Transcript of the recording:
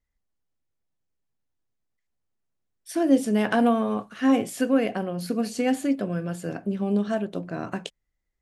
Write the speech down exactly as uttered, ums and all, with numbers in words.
そうですね。あの、はい、すごい、あの、過ごしやすいと思います。日本の春とか秋